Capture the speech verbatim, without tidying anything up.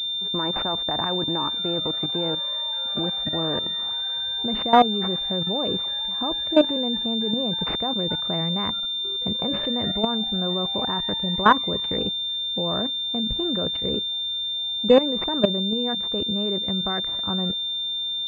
of myself that I would not be able to give with words. Michelle uses her voice to help children in Tanzania discover the clarinet, an instrument born from the local African blackwood tree, or impingo tree. During the summer, the New York State native embarks on an